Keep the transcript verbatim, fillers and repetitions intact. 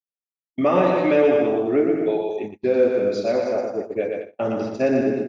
Mike Melville grew up in Durban, South Africa, and attended